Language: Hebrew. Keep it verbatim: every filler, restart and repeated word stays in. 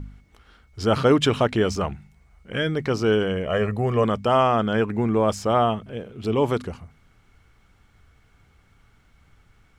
זה אחריות שלך כיזם. אין כזה, הארגון לא נתן, הארגון לא עשה, זה לא עובד ככה.